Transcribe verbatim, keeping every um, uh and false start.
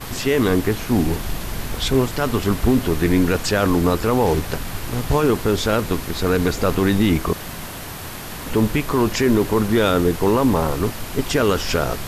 insieme anche il suo. Sono stato sul punto di ringraziarlo un'altra volta, ma poi ho pensato che sarebbe stato ridicolo. Un piccolo cenno cordiale con la mano e ci ha lasciato.